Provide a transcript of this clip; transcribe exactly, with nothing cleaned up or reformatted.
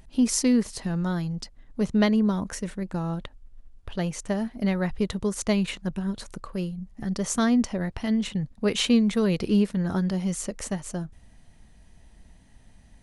He soothed her mind with many marks of regard, placed her in a reputable station about the Queen, and assigned her a pension which she enjoyed even under his successor.